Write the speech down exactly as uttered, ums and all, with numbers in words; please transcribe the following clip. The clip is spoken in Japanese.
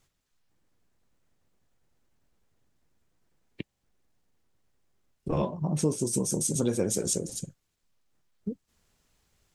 そうそうそうそうそう、それそれそれそれそれ。